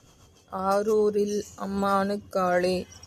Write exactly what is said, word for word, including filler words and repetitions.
ஆரூரில் அம்மானுக் காளே.